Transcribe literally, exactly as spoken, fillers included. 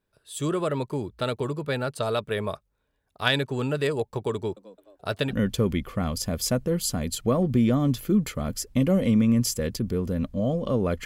శూరవర్మకు తన కొడుకుపైన చాలా ప్రేమ. ఆయనకు ఉన్నదే ఒక్క కొడుకు. అతని Toby Kraus have set their sights well beyond food trucks and are aiming instead to build an all-electric